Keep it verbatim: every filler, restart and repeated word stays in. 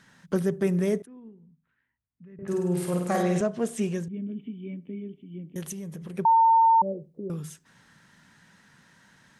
Pues depende de tu, de tu fortaleza, pues sigues viendo el siguiente y el siguiente y el siguiente, porque Dios.